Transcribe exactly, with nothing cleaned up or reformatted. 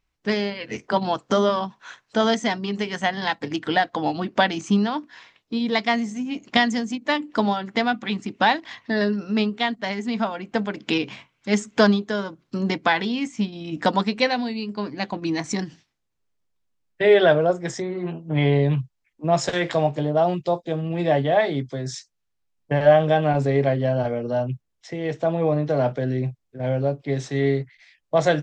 de- como todo, todo ese ambiente que sale en la película, como muy parisino. Y la canci- cancioncita, como el tema principal, eh, me encanta, es mi favorito porque es tonito de París y como que queda muy bien con la combinación. Sí, la verdad que sí, eh, no sé, como que le da un toque muy de allá y pues me dan ganas de ir allá, la verdad. Sí, está muy bonita la peli, la verdad que sí. Pasa el